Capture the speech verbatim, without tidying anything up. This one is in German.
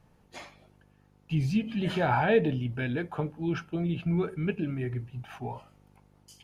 Die Südliche Heidelibelle kommt ursprünglich nur im Mittelmeergebiet vor.